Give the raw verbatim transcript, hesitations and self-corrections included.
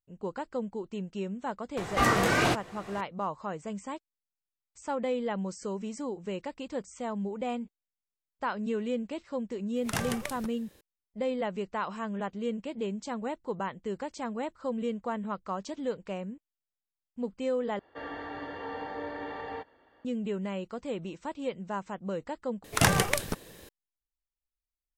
của các công cụ tìm kiếm và có thể dẫn đến bị phạt hoặc loại bỏ khỏi danh sách. Sau đây là một số ví dụ về các kỹ thuật ét e o mũ đen. Tạo nhiều liên kết không tự nhiên, link farming. Đây là việc tạo hàng loạt liên kết đến trang web của bạn từ các trang web không liên quan hoặc có chất lượng kém. Mục tiêu là nhưng điều này có thể bị phát hiện và phạt bởi các công cụ